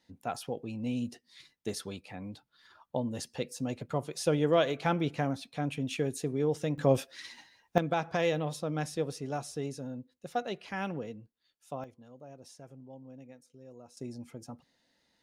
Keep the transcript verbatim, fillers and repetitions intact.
That's what we need this weekend on this pick to make a profit. So you're right, it can be counter, counterintuitive. We all think of Mbappe and also Messi, obviously, last season. The fact they can win five nil, they had a seven one win against Lille last season, for example.